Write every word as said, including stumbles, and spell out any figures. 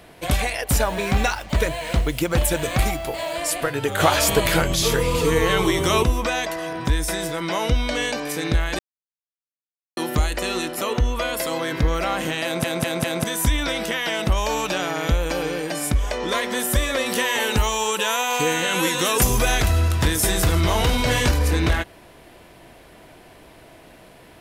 Can't tell me nothing. We give it to the people, spread it across the country. Here we go back. This is the moment tonight. We'll fight till it's over. So we put our hands and and and the ceiling can't hold us. Like the ceiling can't hold us. Here we go back. This is the moment tonight.